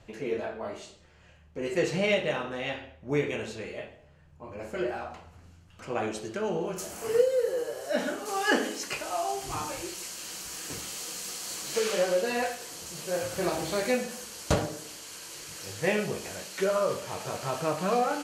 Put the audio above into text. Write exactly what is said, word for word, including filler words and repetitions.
clear that waste. But if there's hair down there, we're going to see it. I'm going to fill it up, close the doors. Oh, it's cold, mummy. Put it over there. Fill up a second. And then we're going to go. Pa, pa, pa, pa, pa.